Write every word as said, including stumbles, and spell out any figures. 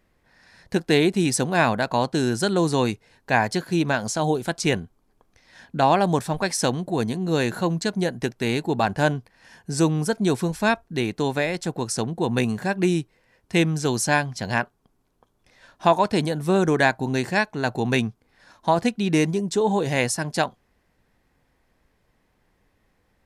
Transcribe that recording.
Thực tế thì sống ảo đã có từ rất lâu rồi, cả trước khi mạng xã hội phát triển. Đó là một phong cách sống của những người không chấp nhận thực tế của bản thân, dùng rất nhiều phương pháp để tô vẽ cho cuộc sống của mình khác đi, thêm giàu sang chẳng hạn. Họ có thể nhận vơ đồ đạc của người khác là của mình. Họ thích đi đến những chỗ hội hè sang trọng.